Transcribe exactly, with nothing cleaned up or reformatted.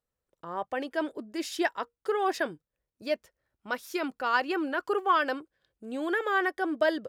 आपणिकम् उद्दिश्य अक्रोशं यत् मह्यं कार्यं न कुर्वाणं न्यूनमानकं बल्ब्